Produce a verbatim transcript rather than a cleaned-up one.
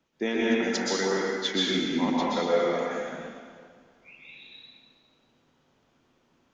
then transported to Montebello.